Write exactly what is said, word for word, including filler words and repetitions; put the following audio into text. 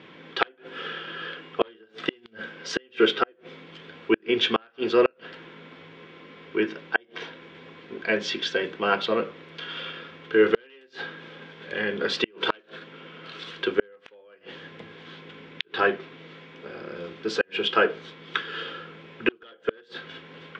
tape. I use a thin seamstress tape with inch markings on it, with eighth and sixteenth marks on it. A pair of verniers and a steel tape to verify the tape, uh, the seamstress tape. We'll do a goat first.